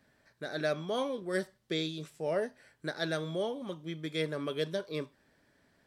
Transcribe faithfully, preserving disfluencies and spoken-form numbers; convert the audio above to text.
na alam mong worth paying for, na alam mong magbibigay ng magandang impact